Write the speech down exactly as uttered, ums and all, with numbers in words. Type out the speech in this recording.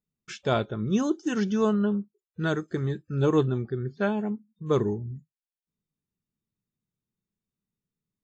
штатам, не утвержденным Народным комиссаром обороны.